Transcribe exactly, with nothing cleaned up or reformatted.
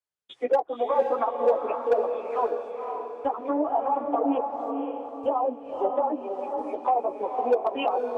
اشتباك المغادرة مع قوات الاحتلال الصهيوني. نحن امام طريق جهل وسعي في اقامه مصريه طبيعه